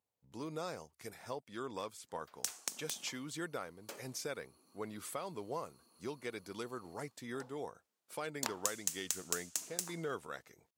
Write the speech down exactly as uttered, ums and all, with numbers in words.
Blue Nile can help your love sparkle. Just choose your diamond and setting. When you've found the one, you'll get it delivered right to your door. Finding the right engagement ring can be nerve-wracking,